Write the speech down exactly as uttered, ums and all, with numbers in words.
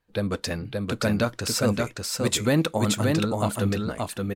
September tenth to conduct a survey, which went on which until went on after midnight. After midnight.